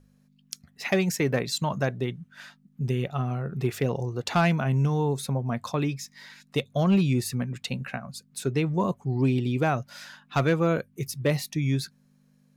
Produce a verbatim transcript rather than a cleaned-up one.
Having said that, it's not that they they are they fail all the time. I know some of my colleagues, they only use cement retained crowns, so they work really well. However, it's best to use